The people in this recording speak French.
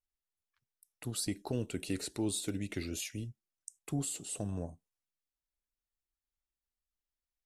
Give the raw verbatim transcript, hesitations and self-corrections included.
Tous ces contes qui exposent celui que je suis, tous sont moi.